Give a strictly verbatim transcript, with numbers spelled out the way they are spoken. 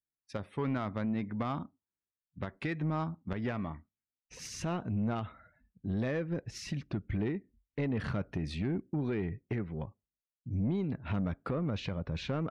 Safona vanegma, vakedma, vayama. Sa-na, lève s'il te plaît, enecha tes yeux, ure et vois. Min hamakom asher atasham